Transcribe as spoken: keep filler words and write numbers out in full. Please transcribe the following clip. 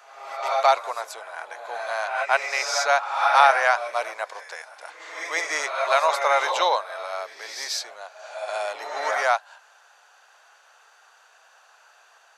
il Parco Nazionale con annessa area marina protetta. Quindi la nostra regione, la bellissima eh, Liguria,